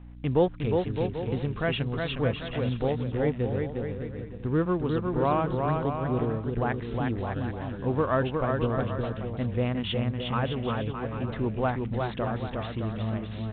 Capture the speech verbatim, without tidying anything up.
In both cases, his impression was swift, and in both very vivid. The river was a broad, wrinkled glitter of black sea water, overarched by billows, and vanishing either way into a black, starry, starry sea.